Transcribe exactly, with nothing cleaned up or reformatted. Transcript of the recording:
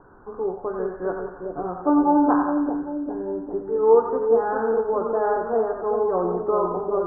数或者是嗯分工吧。嗯，比如之前我在科研中有一个工作